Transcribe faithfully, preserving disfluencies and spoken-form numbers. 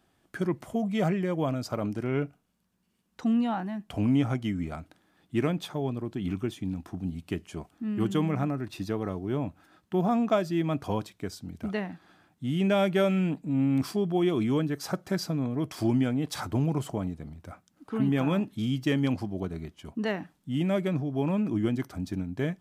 표를 포기하려고 하는 사람들을 독려하는 독려하기 위한 이런 차원으로도 읽을 수 있는 부분이 있겠죠. 음. 요 점을 하나를 지적을 하고요. 또 한 가지만 더 짚겠습니다. 네. 이낙연 음, 후보의 의원직 사퇴 선언으로 두 명이 자동으로 소환이 됩니다. 그러니까요. 한 명은 이재명 후보가 되겠죠. 네. 이낙연 후보는 의원직 던지는데